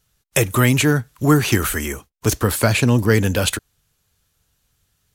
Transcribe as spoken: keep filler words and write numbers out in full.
At Grainger, we're here for you with professional-grade industrial